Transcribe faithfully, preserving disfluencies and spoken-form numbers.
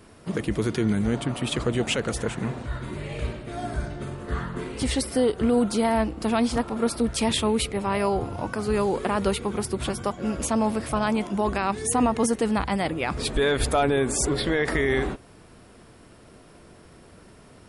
Taki pozytywny. No i oczywiście chodzi o przekaz też, no. Ci wszyscy ludzie, to, że oni się tak po prostu cieszą, śpiewają, okazują radość po prostu przez to samo wychwalanie Boga, sama pozytywna energia. Śpiew, taniec, uśmiechy.